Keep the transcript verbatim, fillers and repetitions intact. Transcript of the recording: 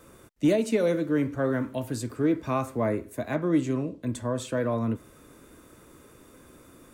The A T O Evergreen program offers a career pathway for Aboriginal and Torres Strait Islander